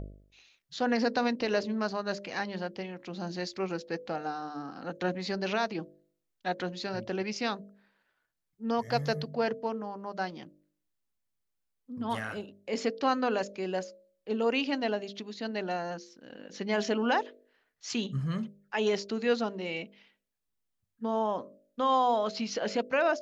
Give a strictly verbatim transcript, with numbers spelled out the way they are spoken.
Son exactamente las mismas ondas que años han tenido nuestros ancestros respecto a la, la transmisión de radio, la transmisión de televisión. No capta tu Ah, cuerpo, no, no daña. No, ya. Eh, exceptuando las que las, el origen de la distribución de la señal celular, sí. Ujú. Hay estudios donde no, no, si, si apruebas